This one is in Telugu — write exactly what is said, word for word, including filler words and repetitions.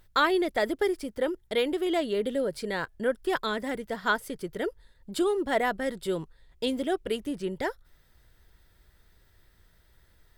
ఆయన తదుపరి చిత్రం రెండువేల ఏడులో వచ్చిన నృత్య ఆధారిత హాస్య చిత్రం ఝూమ్ బరాబర్ ఝూమ్, ఇందులో ప్రీతి జింటా.